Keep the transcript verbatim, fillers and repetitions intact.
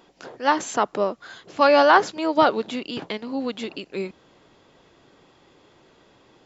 Last supper. For your last meal what would you eat and who would you eat with?